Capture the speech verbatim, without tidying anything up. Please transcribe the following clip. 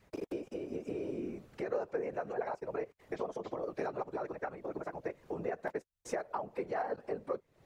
Y, y, y quiero despedir dándole las gracias en nombre de todos nosotros por usted dando la oportunidad de conectarnos y poder conversar con usted un día tan especial, aunque ya el, el